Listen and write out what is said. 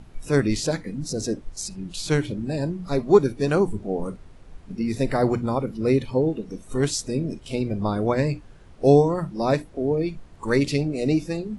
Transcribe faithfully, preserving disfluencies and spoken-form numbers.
Thirty seconds, as it seemed certain then, I would have been overboard. Do you think I would not have laid hold of the first thing that came in my way? Oar, life-buoy, grating, anything?